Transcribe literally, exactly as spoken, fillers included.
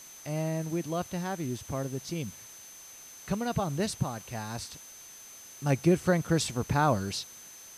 and we'd love to have you as part of the team. Coming up on this podcast, my good friend Christopher Powers